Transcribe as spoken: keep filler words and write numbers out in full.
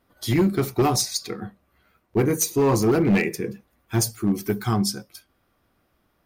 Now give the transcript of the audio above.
"Duke of Gloucester", with its flaws eliminated, has proved a concept.